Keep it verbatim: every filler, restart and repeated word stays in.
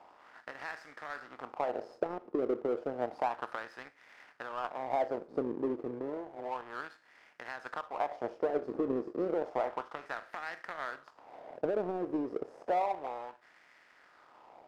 It has some cards that you can play to stop the other person from sacrificing. It has a, some where you can mill warriors. It has a couple extra strikes, including this Eagle Strike, which takes out five cards. And then it has these Skull Mold,